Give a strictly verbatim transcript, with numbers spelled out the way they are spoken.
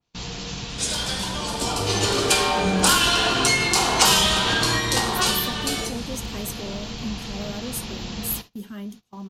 It is the second oldest high school in Colorado Springs, behind Palm